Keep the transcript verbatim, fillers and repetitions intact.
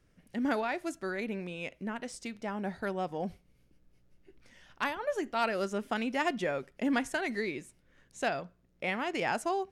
And my wife was berating me not to stoop down to her level. I honestly thought it was a funny dad joke, and my son agrees. So, am I the asshole?